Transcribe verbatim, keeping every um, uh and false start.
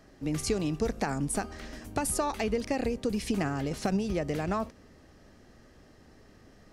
Menzione importanza passò ai Del Carretto di Finale, famiglia della nota